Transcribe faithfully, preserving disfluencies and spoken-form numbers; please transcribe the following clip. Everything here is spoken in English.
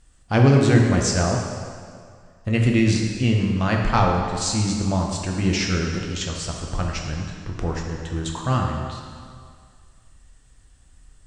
I will exert myself, and if it is in my power to seize the monster, be assured that he shall suffer punishment proportionate to his crimes.